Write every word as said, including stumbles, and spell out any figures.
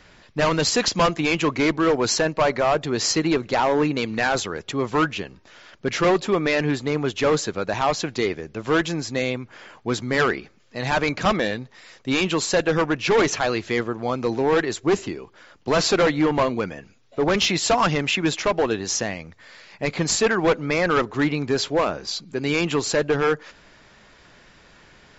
Now in the sixth month the angel Gabriel was sent by God to a city of Galilee named Nazareth, to a virgin, betrothed to a man whose name was Joseph, of the house of David. The virgin's name was Mary. And having come in, the angel said to her, "Rejoice, highly favored one, the Lord is with you. Blessed are you among women." But when she saw him, she was troubled at his saying, and considered what manner of greeting this was. Then the angel said to her,